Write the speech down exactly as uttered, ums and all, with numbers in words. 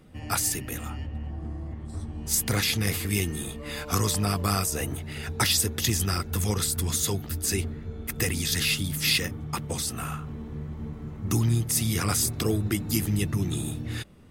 Asi byla. Strašné chvění, hrozná bázeň, až se přizná tvorstvo soudci, který řeší vše a pozná. Dunící hlas trouby divně duní,